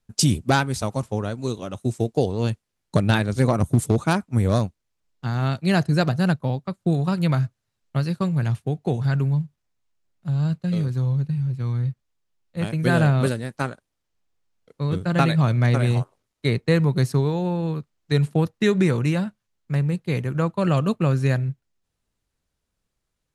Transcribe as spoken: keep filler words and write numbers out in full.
Chỉ ba mươi sáu con phố đấy mới gọi là khu phố cổ thôi. Còn lại nó sẽ gọi là khu phố khác, mày hiểu không? À, nghĩa là thực ra bản chất là có các khu phố khác nhưng mà nó sẽ không phải là phố cổ ha, đúng không? À, tao hiểu Ừ. rồi, tao hiểu rồi. Ê, Đấy, tính bây ra giờ là bây giờ nhé, tao lại ừ, ừ, tao đang tao định lại hỏi mày tao lại về hỏi. kể tên một cái số tuyến phố tiêu biểu đi á. Mày mới kể được đâu, có Lò Đúc, Lò Rèn.